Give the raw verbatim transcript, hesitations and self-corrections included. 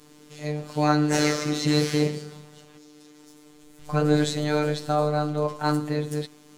Juan diecisiete, cuando el Señor estaba orando antes de